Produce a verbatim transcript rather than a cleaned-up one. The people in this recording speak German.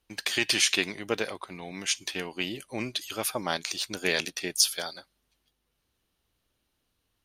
und kritisch gegenüber der ökonomischen Theorie und ihrer vermeintlichen Realitätsferne.